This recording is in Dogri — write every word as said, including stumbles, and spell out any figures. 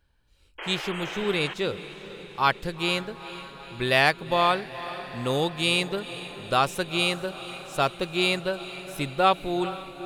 किश मश्हूरें च अट्ठ गेंद, ब्लैकबॉल, नौ गेंद, दस गेंद, सत्त गेंद, सिद्धा पूल